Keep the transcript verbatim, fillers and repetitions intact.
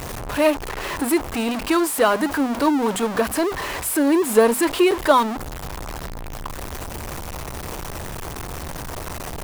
پھرٛٹھ ز تیل کٮ۪و زیادٕ قۭمتو موٗجوب گژھن سٲنۍ زر ذخیرٕ کم۔